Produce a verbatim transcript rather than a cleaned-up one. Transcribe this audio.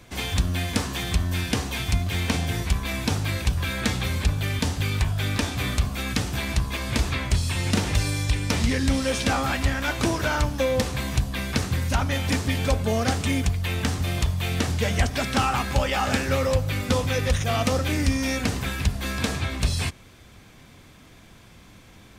Y el lunes la mañana currando, también típico por aquí, que ya está hasta la polla del loro, no me deja dormir.